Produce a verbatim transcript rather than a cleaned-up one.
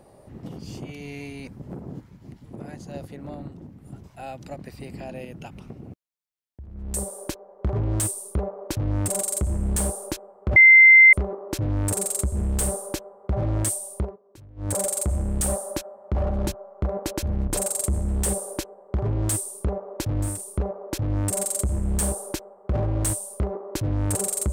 și hai să filmăm aproape fiecare etapă.